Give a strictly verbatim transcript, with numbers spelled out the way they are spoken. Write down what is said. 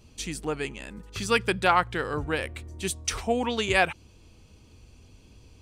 she's living in. She's like the Doctor or Rick, just totally at